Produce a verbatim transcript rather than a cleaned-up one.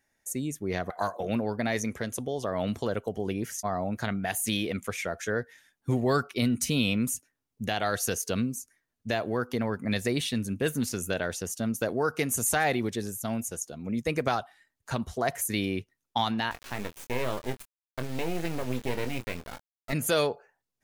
We have our own organizing principles, our own political beliefs, our own kind of messy infrastructure, who work in teams that are systems, that work in organizations and businesses that are systems, that work in society, which is its own system. When you think about complexity on that kind of scale, it's amazing that we get anything done. And so